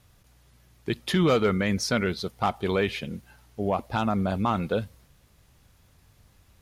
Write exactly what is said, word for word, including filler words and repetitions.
The two other main centers of population are Wapenamamanda.